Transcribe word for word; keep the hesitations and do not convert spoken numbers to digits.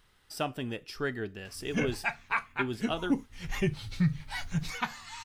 something that triggered this. It was it was other